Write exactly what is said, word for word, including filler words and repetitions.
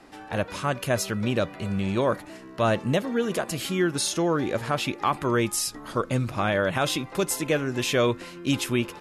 at a podcaster meetup in New York, but never really got to hear the story of how she operates her empire and how she puts together the show each week.